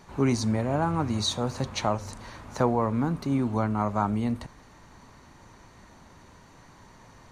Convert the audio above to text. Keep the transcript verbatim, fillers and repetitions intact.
Ur yezmir ara ad yesɛu taččart tawurmant i yugaren ṛebɛemya n taddart.